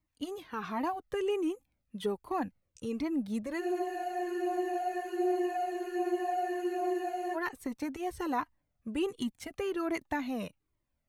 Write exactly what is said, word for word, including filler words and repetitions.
ᱤᱧ ᱦᱟᱦᱟᱲᱟ ᱩᱛᱟᱹᱨ ᱞᱤᱱᱟᱹᱧ ᱡᱚᱠᱷᱚᱱ ᱤᱧᱨᱮᱱ ᱜᱤᱫᱽᱨᱟᱹ ᱚᱲᱟᱜ ᱥᱮᱪᱮᱫᱤᱭᱟᱹ ᱥᱟᱞᱟᱜ ᱵᱤᱱ ᱤᱪᱪᱷᱟᱹᱛᱮᱭ ᱨᱚᱲ ᱮᱫ ᱛᱟᱦᱮᱸ ᱾